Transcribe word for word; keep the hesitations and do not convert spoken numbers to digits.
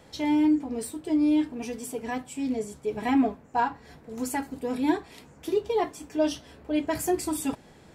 chaîne, pour me soutenir. Comme je dis, c'est gratuit, n'hésitez vraiment pas. Pour vous, ça coûte rien. Cliquez la petite cloche pour les personnes qui sont sur